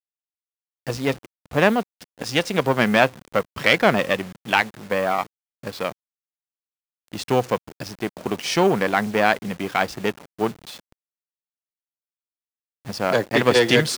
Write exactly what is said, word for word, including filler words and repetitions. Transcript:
Altså, jeg, på den måde, altså, jeg tænker på, at med fabrikkerne er det langt værre. Altså, de store for, altså, det er produktion, der er langt værre, end at vi rejser lidt rundt. Altså, ja, alle vores dims